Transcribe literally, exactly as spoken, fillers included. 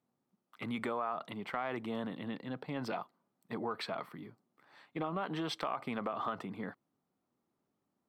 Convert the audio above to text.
and you go out and you try it again, and it, and it pans out. It works out for you. You know, I'm not just talking about hunting here.